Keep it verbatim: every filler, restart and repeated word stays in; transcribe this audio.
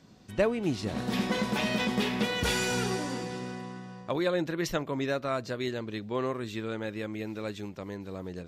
deu i mitja. Avui a l'entrevista hem convidat a Xavier Llambric Bono, regidor de Medi Ambient de l'Ajuntament de l'Ametlla